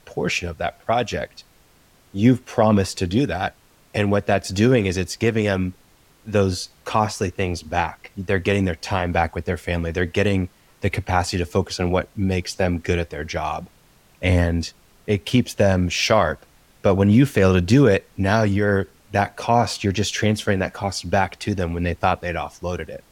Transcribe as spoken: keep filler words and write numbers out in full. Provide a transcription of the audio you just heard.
portion of that project. You've promised to do that. And what that's doing is it's giving them those costly things back. They're getting their time back with their family. They're getting the capacity to focus on what makes them good at their job. And it keeps them sharp. But when you fail to do it, now you're that cost, you're just transferring that cost back to them when they thought they'd offloaded it.